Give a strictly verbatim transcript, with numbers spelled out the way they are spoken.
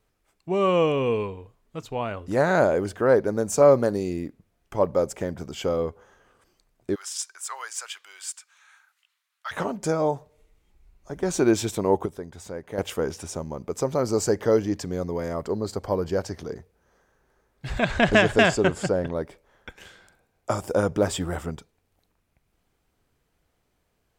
Whoa, that's wild. Yeah, it was great. And then so many Podbuds came to the show. It was. It's always such a boost. I can't tell. I guess it is just an awkward thing to say catchphrase to someone, but sometimes they'll say Koji to me on the way out, almost apologetically. As if they're sort of saying like, oh, uh, bless you, Reverend.